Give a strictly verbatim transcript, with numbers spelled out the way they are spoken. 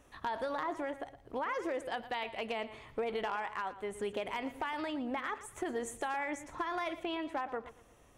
Uh, the Lazarus, Lazarus Effect, again, rated R, out this weekend. And finally, Maps to the Stars. Twilight fans, rapper